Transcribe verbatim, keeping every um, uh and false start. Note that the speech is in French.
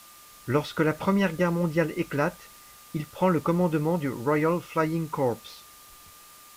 Lorsque la Première Guerre mondiale éclate, il prend le commandement du Royal Flying Corps.